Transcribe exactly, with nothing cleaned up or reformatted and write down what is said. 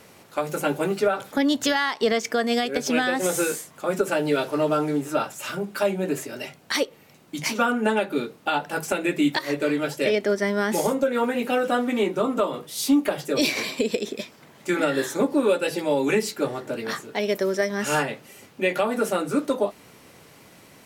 川人さん、こんにちは。こんにちは。よろしくお願いいたします。川人さんにはこの番組実はさんかいめですよね。はい。一番長く、はい、あたくさん出ていただいておりまして、ありがとうございます。もう本当にお目にかかるたんびにどんどん進化しておりますいえいえっていうのですごく私も嬉しく思っております。 あ, ありがとうございます。はい。で、川人さんずっとこ